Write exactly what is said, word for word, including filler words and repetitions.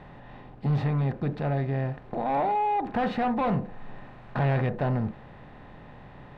인생의 끝자락에 꼭 다시 한번 가야겠다는